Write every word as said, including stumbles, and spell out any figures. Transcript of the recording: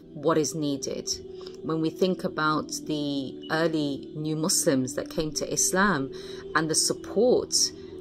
what is needed. When we think about the early new Muslims that came to Islam and the support